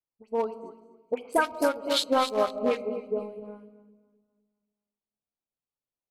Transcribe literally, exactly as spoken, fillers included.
Voices. It's some sort of struggle here we go.